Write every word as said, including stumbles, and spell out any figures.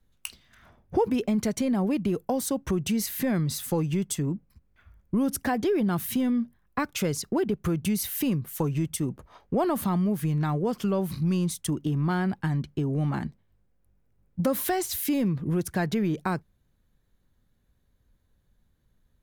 Who be entertainer wey dey also produce films for YouTube? Ruth Kadiri na film actress wey dey produce film for YouTube. One of her movie na What Love Means to a Man and a Woman. The first film Ruth Kadiri act